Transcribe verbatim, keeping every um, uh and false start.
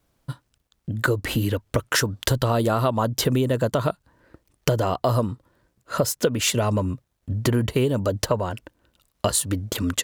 गभीरप्रक्षुब्धतायाः माध्यमेन गतः तदा अहं हस्तविश्रामं दृढेन बद्धवान्, अस्विद्यं च।